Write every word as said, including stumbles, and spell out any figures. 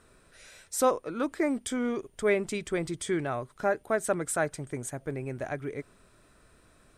So looking to twenty twenty-two now, quite some exciting things happening in the agri